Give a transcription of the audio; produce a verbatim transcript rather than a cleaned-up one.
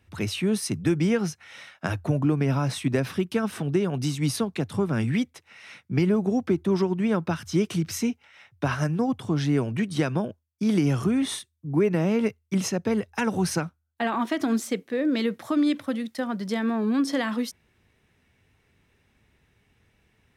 précieuses, c'est De Beers, un conglomérat sud-africain fondé en dix-huit cent quatre-vingt-huit, mais le groupe est aujourd'hui en partie éclipsé par un autre géant du diamant. Il est russe, Gwenaël, il s'appelle Alrosa. Alors en fait, on le sait peu, mais le premier producteur de diamants au monde, c'est la Russie.